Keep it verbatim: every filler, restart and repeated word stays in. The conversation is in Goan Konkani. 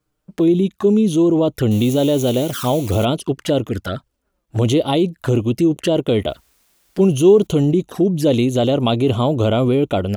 पयलीं कमी जोर वा थंडी जाल्या जाल्यार हांव घरांच उपचार करतां, म्हजे आईक घरगुती उपचार कळटा. पूण जोर थंडी खूब जाली जाल्यार मागीर हांव घरा वेळ काडना.